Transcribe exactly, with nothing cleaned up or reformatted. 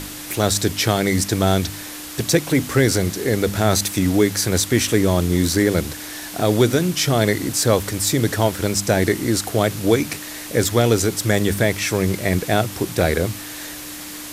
Flustered Chinese demand, particularly present in the past few weeks and especially on New Zealand. Uh, within China itself, consumer confidence data is quite weak, as well as its manufacturing and output data.